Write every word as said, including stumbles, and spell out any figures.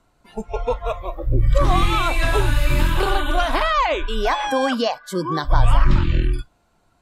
Гей! Я то є чудна коза.